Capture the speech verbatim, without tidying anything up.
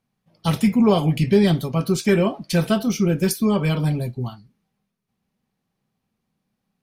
Artikulua Wikipedian topatuz gero, txertatu zure testua behar den lekuan.